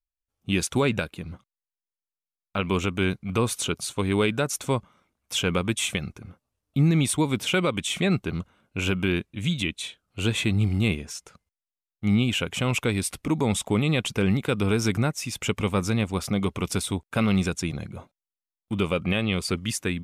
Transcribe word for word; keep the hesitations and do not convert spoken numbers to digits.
jest łajdakiem. Albo żeby dostrzec swoje łajdactwo, trzeba być świętym. Innymi słowy, trzeba być świętym, żeby widzieć, że się nim nie jest. Niniejsza książka jest próbą skłonienia czytelnika do rezygnacji z przeprowadzenia własnego procesu kanonizacyjnego. Udowadnianie osobistej